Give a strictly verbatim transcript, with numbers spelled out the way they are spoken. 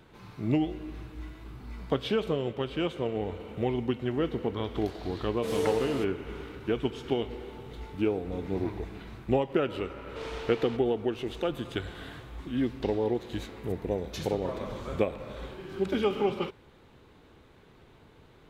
Ну, по-честному, по-честному, может быть, не в эту подготовку, а когда-то в Аврелии я тут сто делал на одну руку. Но опять же, это было больше в статике и проворотки, ну, право, права. Да. Ну ты сейчас просто